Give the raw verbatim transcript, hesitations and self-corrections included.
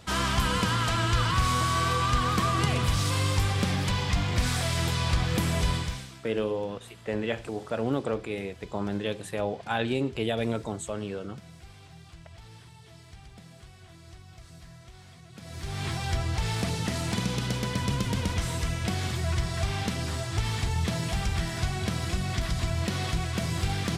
Pero si tendrías que buscar uno, creo que te convendría que sea alguien que ya venga con sonido, ¿no?